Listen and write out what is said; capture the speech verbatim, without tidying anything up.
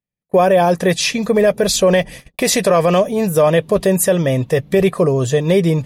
altre cinquemila persone che si trovano in zone potenzialmente pericolose nei, din-